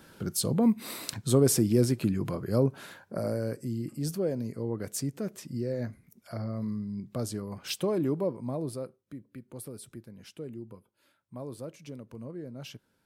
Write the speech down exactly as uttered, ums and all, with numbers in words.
pred sobom. Zove se Jezik i ljubav, jel? Uh, I izdvojeni ovoga citat je, um, pazi ovo, što je ljubav? Malo za, pi, pi, postavili su pitanje, što je ljubav? Malo začuđeno ponovio je naše